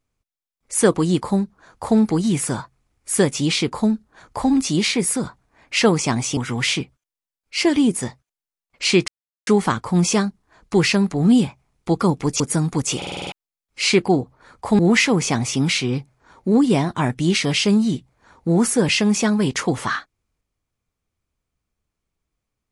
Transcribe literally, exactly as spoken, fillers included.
色不异空，空不异色，色即是空，空即是色，受想行如是。舍利子，是诸法空相，不生不灭，不垢不净，不增不减。是故空无受想行识，无眼耳鼻舌身意，无色声香味触法。